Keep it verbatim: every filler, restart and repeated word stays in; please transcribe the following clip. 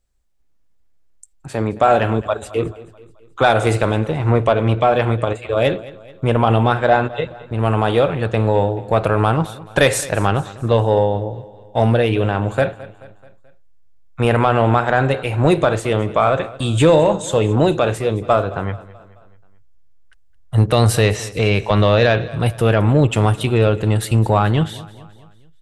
O sea, mi padre es muy parecido. Claro, físicamente, es muy pare- mi padre es muy parecido a él. Mi hermano más grande, mi hermano mayor, yo tengo cuatro hermanos, tres hermanos, dos ho- hombres y una mujer. Mi hermano más grande es muy parecido a mi padre y yo soy muy parecido a mi padre también. Entonces, eh, cuando era, esto era mucho más chico, yo había tenido cinco años,